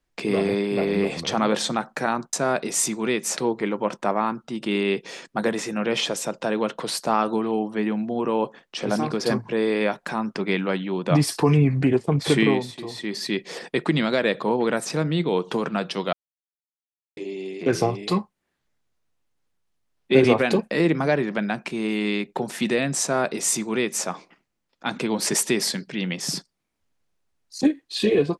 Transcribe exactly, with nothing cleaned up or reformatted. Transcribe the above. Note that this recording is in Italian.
Bene, bello, che c'ha una bello. persona accanto e sicurezza che lo porta avanti, che magari se non riesce a saltare qualche ostacolo o vede un muro, c'è l'amico Esatto, sempre accanto che lo aiuta. disponibile, sempre Sì, sì, pronto. sì, sì. E quindi magari ecco, proprio grazie all'amico torna a giocare e, Esatto, e riprende, esatto. e magari riprende anche confidenza e sicurezza, anche con se stesso in primis. Sì, sì,